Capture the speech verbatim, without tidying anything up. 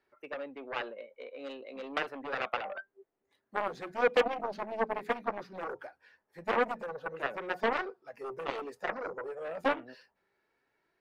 prácticamente igual eh, en, el, en el mal sentido de la palabra. Bueno, el sentido también de un servicio periférico no es uno local. Efectivamente tenemos la administración nacional, la que depende del Estado, del gobierno de la nación, uh-huh.